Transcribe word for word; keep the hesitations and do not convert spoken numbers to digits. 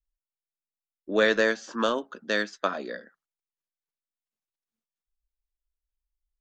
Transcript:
Where there's smoke there's fire.